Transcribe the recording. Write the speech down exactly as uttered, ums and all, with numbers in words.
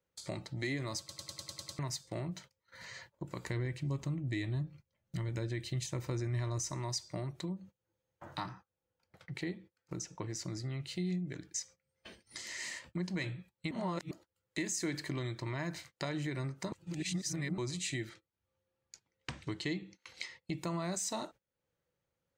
ponto B, o nosso, nosso ponto. Opa, acabei aqui botando B, né? Na verdade, aqui a gente está fazendo em relação ao nosso ponto A. Ok? Vou fazer essa correçãozinha aqui, beleza. Muito bem. Então, esse oito quilonewton-metros está gerando também positivo. Ok? Então, essa